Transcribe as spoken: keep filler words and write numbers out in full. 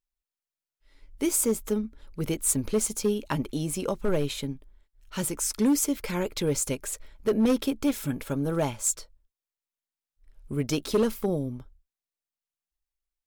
This system, with its simplicity and easy operation, has exclusive characteristics that make it different from the rest. Radicular form.